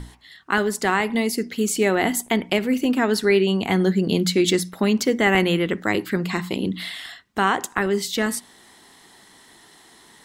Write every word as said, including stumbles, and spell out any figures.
I was diagnosed with P C O S, and everything I was reading and looking into just pointed that I needed a break from caffeine. But I was just